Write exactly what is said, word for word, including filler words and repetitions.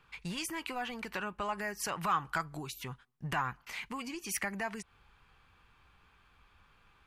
Есть знаки уважения, которые полагаются вам, как гостю? Да. Вы удивитесь, когда вы...